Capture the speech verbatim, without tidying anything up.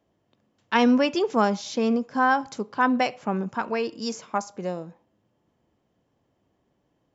I am waiting for Shanequa to come back from Parkway East Hospital